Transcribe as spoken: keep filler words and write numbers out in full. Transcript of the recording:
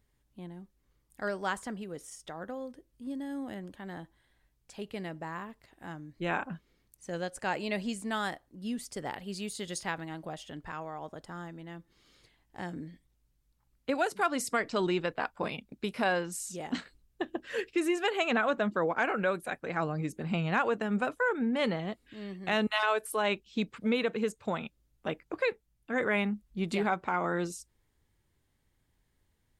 you know, or last time he was startled, you know, and kind of taken aback. Um, yeah. So that's got, you know, he's not used to that. He's used to just having unquestioned power all the time, you know. Um, it was probably smart to leave at that point because, yeah, because he's been hanging out with them for a while. I don't know exactly how long he's been hanging out with them, but for a minute. Mm-hmm. And now it's like he made up his point. Like, okay, all right, Reyn, you do yeah. have powers.